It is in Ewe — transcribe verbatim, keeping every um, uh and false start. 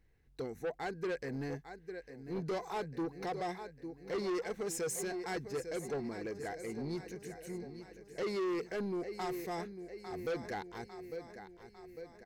tɔn fɔ adre ene ŋdɔ ado kaba eye eƒe sesẽ adze egɔme le ga enyi tututu eye enu afa abe ga